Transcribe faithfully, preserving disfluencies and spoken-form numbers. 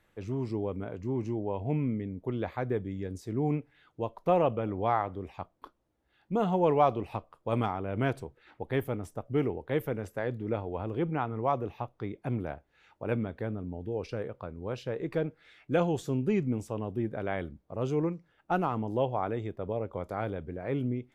يأجوج ومأجوج وهم من كل حدب ينسلون واقترب الوعد الحق. ما هو الوعد الحق وما علاماته وكيف نستقبله وكيف نستعد له، وهل غبنا عن الوعد الحق أم لا؟ ولما كان الموضوع شائقا وشائكا له صنديد من صناديد العلم، رجل أنعم الله عليه تبارك وتعالى بالعلم